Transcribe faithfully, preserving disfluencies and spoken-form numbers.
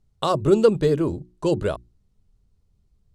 ఆ బృందం పేరు కోబ్రా.